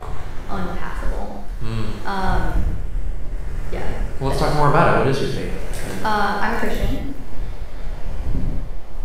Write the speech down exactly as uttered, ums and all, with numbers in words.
unpassable. Mm. Um, yeah. Well, let's talk more about it. What is your faith? Uh, I'm Christian.